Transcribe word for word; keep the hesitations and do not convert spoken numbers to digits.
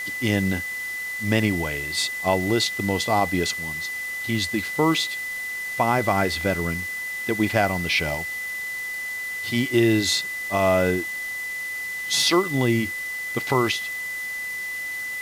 in many ways. I'll list the most obvious ones. He's the first Five Eyes veteran that we've had on the show. He is uh, certainly the first